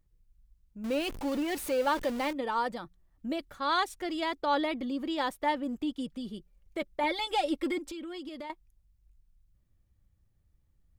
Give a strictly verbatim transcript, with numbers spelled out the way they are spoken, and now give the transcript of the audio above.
में कूरियर सेवा कन्नै नराज आं। में खास करियै तौले डलीवरी आस्तै विनती कीती ही, ते पैह्लें गै इक दिन चिर होई गेदा ऐ!